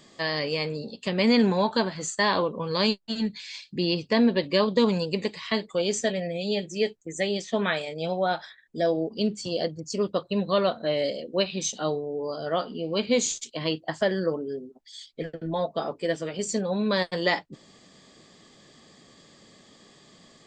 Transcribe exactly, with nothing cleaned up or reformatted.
يعني كمان المواقع بحسها او الاونلاين بيهتم بالجودة وان يجيب لك حاجة كويسة، لان هي ديت زي سمعة. يعني هو لو انت اديتي له تقييم غلط آه، وحش او رأي وحش هيتقفل له ال- الموقع او كده. فبحس ان هم لا